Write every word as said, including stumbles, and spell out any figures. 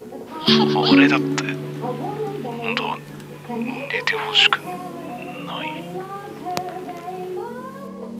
俺だって本当は寝てほしくない。